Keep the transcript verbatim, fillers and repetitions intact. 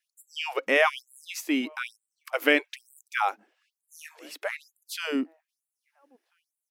of our is the event. Uh, he's been to